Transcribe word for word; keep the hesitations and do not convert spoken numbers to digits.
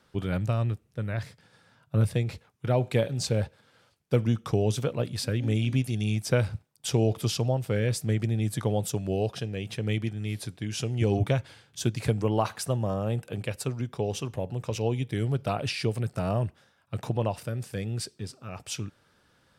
holding them down the neck. And I think without getting to the root cause of it, like you say, maybe they need to talk to someone first. Maybe they need to go on some walks in nature. Maybe they need to do some yoga so they can relax their mind and get to the root cause of the problem, because all you're doing with that is shoving it down, and coming off them things is absolutely